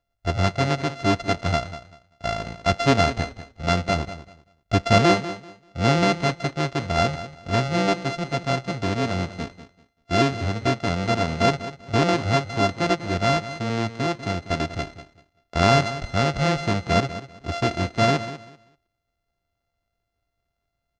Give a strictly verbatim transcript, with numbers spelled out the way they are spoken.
प्रभाकर ने कुछ सोचकर कहा, अच्छी बात है, मानता हूँ, तो चलो। निर्णय कर चुकने के बाद रजनी ने किसी प्रकार की देरी नहीं की। एक घंटे के अंदर अंदर दोनों घर छोड़कर एक विराट सोने को चल पड़े थे। आज हाँ हाँ सुनकर उसे एकाएक